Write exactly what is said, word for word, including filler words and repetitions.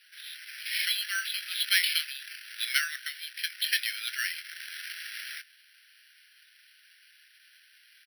Shoulders of the space shuttle. America will continue the dream.